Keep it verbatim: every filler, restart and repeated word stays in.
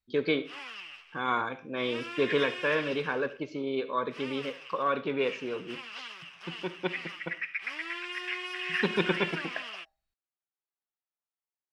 क्योंकि हाँ नहीं, क्योंकि लगता है मेरी हालत किसी और की भी है, और की भी ऐसी होगी।